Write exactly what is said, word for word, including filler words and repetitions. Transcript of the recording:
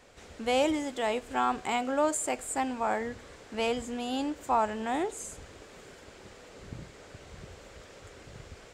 Wale is derived from Anglo-Saxon word Wales mean foreigners.